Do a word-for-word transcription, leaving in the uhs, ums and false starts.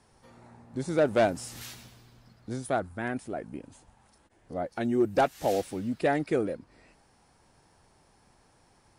This is advanced. This is for advanced light beings, right? And you're that powerful. You can't kill them.